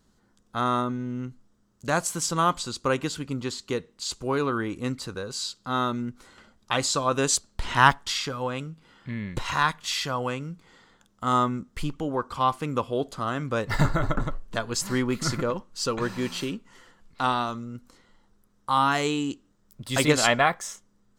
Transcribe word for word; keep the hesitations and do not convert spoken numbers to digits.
Um, that's the synopsis, but I guess we can just get spoilery into this. Um, I saw this packed showing, mm. packed showing. Um, people were coughing the whole time, but that was three weeks ago, so we're Gucci. Um, I. Did you I see guess, the IMAX?